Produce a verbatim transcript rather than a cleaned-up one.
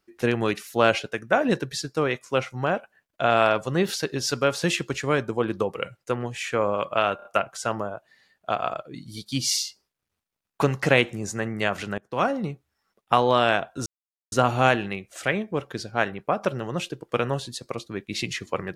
підтримують Флеш і так далі, то після того, як Флеш вмер, вони все, себе все ще почувають доволі добре. Тому що, так, саме якісь конкретні знання вже не актуальні, але загальний фреймворк і загальні паттерни, воно ж типу переноситься просто в якійсь іншій формі